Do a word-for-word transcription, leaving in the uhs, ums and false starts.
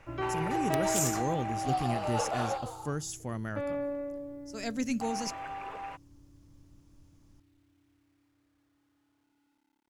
So maybe the rest of the world is looking at this as a first for America. So everything goes as